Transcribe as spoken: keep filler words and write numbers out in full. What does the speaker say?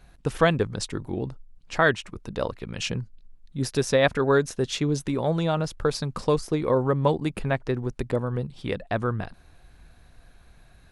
The friend of Mister Gould, charged with the delicate mission, used to say afterwards that she was the only honest person closely or remotely connected with the government he had ever met.